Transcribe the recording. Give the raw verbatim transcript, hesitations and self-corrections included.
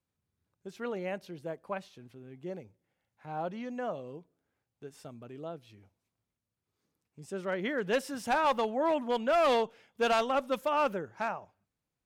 This really answers that question from the beginning. How do you know that somebody loves you? He says right here, this is how the world will know that I love the Father. How?